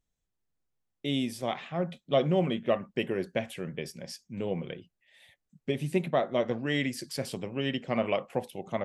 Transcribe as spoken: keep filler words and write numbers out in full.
is like, how, like normally bigger is better in business, normally. But if you think about like the really successful, the really kind of like profitable kind